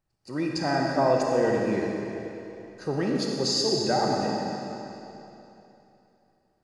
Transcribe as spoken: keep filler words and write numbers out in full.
Three-time College Player of the Year. Kareem was so dominant